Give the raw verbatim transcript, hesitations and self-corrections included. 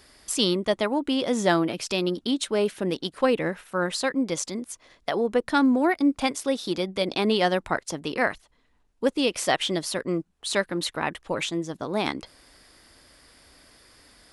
seen that there will be a zone extending each way from the equator for a certain distance that will become more intensely heated than any other parts of the Earth, with the exception of certain circumscribed portions of the land.